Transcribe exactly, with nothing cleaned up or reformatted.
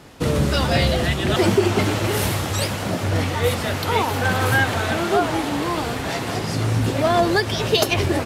Whoa, look at him.